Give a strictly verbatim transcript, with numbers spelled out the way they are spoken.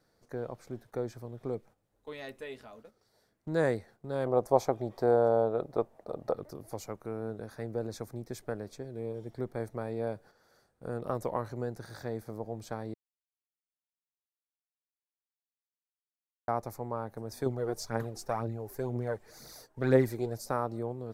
De absolute keuze van de club. Kon jij het tegenhouden? Nee, nee, maar dat was ook niet, uh, dat, dat, dat, dat was ook uh, geen wel eens of niet een spelletje. De, de club heeft mij uh, een aantal argumenten gegeven waarom zij theater van maken met veel meer wedstrijden in het stadion, veel meer beleving in het stadion.